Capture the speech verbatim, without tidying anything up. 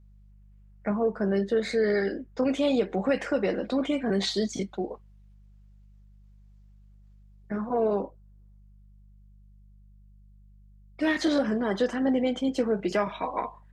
然后可能就是冬天也不会特别冷，冬天可能十几度，然后对啊，就是很暖，就他们那边天气会比较好。